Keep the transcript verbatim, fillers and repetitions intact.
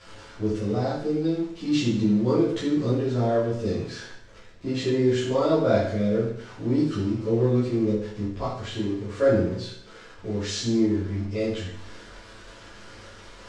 With the laugh in them, he should do one of two undesirable things. He should either smile back at her weakly, overlooking the hypocrisy of her friendliness, or sneer and answer.